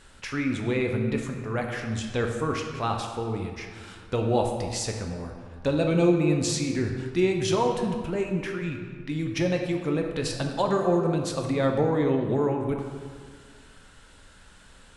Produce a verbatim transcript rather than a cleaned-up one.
Trees wave in different directions their first-class foliage, the wafty sycamore, the Lebanonian cedar, the exalted plane tree, the eugenic eucalyptus, and other ornaments of the arboreal world with